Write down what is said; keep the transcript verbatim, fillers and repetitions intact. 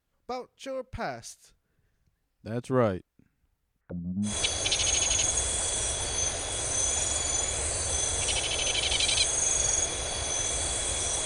about your past. That's right.